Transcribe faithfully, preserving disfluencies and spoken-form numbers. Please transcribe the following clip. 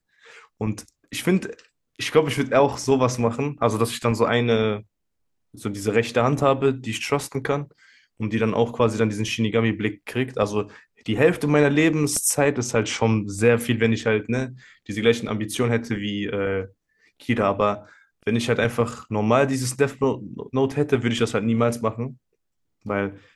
Und ich finde, ich glaube, ich würde auch sowas machen, also dass ich dann so eine, so diese rechte Hand habe, die ich trusten kann und die dann auch quasi dann diesen Shinigami-Blick kriegt. Also die Hälfte meiner Lebenszeit ist halt schon sehr viel, wenn ich halt, ne, diese gleichen Ambitionen hätte wie äh, Kira, aber wenn ich halt einfach normal dieses Death Note hätte, würde ich das halt niemals machen, weil